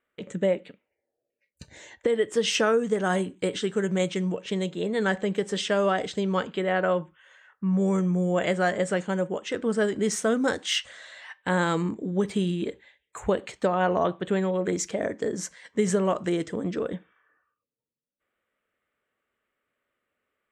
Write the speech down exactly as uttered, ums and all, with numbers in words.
to back, that it's a show that I actually could imagine watching again, and I think it's a show I actually might get out of more and more as I as I kind of watch it, because I think there's so much um, witty, quick dialogue between all of these characters. There's a lot there to enjoy.